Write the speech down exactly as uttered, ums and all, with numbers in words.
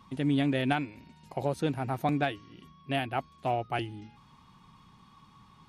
จะมีอย่างใดนั้นขอขอเชิญท่านรับฟังได้ในอันดับต่อไป